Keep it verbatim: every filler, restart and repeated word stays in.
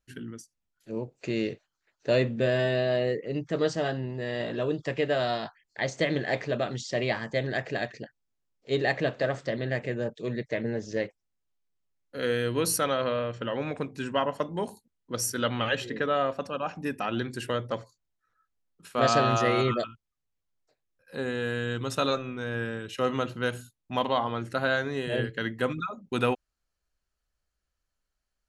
الفيلم بس. اوكي. طيب آه، انت مثلا آه، لو انت كده عايز تعمل اكله بقى مش سريعه، هتعمل اكله اكله، ايه الاكله بتعرف تعملها كده؟ تقول لي بتعملها ازاي؟ آه، بص انا في العموم ما كنتش بعرف اطبخ، بس لما عشت مم. كده فتره لوحدي اتعلمت شويه طبخ. ف مثلا زي ايه بقى؟ آه، مثلا آه، شاورما الفراخ مره عملتها، يعني حلو. كانت جامده ودوقتها